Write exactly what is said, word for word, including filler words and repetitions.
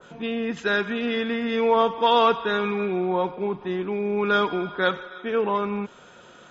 في سبيلي وقاتلوا وقتلوا لأكفرن